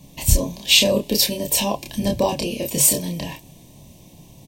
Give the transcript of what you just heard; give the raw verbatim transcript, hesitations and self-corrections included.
Metal showed between the top and the body of the cylinder.